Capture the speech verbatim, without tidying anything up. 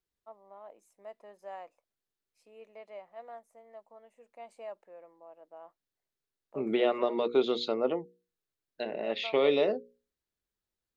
Allah İsmet Özel. Şiirleri hemen seninle konuşurken şey yapıyorum bu arada. Bir yandan Bakıyorum. bakıyorsun sanırım. Bir Ee, yandan bak. şöyle